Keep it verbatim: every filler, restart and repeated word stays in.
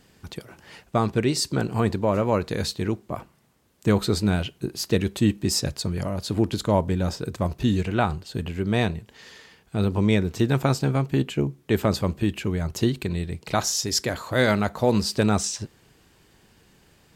att göra. Vampyrismen har inte bara varit i Östeuropa. Det är också sån här stereotypiskt sätt som vi har. Att så fort det ska avbildas ett vampyrland så är det Rumänien. Alltså på medeltiden fanns det en vampyrtro. Det fanns vampyrtro i antiken, i de klassiska sköna konsternas